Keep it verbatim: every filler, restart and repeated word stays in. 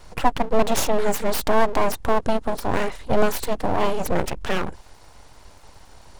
Crooked Magician has restored those poor people's life. You must take away his magic power.